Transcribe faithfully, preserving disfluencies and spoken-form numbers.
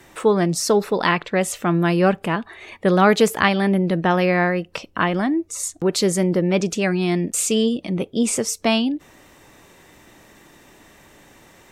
and soulful actress from Mallorca, the largest island in the Balearic Islands, which is in the Mediterranean Sea in the east of Spain.